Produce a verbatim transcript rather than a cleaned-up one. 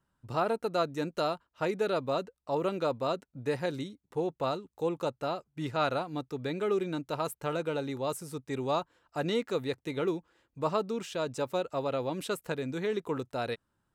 ಭಾರತದಾದ್ಯಂತ ಹೈದರಾಬಾದ್, ಔರಂಗಾಬಾದ್, ದೆಹಲಿ, ಭೋಪಾಲ್, ಕೋಲ್ಕತಾ, ಬಿಹಾರ ಮತ್ತು ಬೆಂಗಳೂರಿನಂತಹ ಸ್ಥಳಗಳಲ್ಲಿ ವಾಸಿಸುತ್ತಿರುವ ಅನೇಕ ವ್ಯಕ್ತಿಗಳು ಬಹದ್ದೂರ್ ಷಾ ಜಫರ್ ಅವರ ವಂಶಸ್ಥರೆಂದು ಹೇಳಿಕೊಳ್ಳುತ್ತಾರೆ.